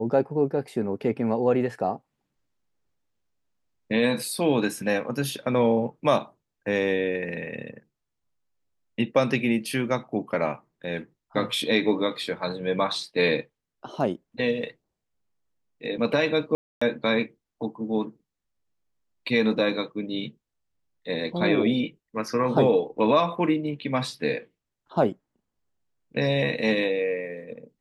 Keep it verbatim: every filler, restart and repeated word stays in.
外国語学習の経験は終わりですか？えーそうですね。私、あの、まあ、えー一般的に中学校から、えーはい。学習、英語学習を始めまして、はい。で、えーまあ、大学は外国語系の大学に、えー通おお。い、まあ、そのはい。後、ワーホリに行きまして、はい。で、え